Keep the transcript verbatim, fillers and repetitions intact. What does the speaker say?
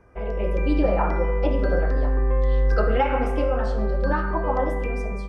riprese video e audio e di fotografia. Scoprirai come scrivere una sceneggiatura o come allestire un semplice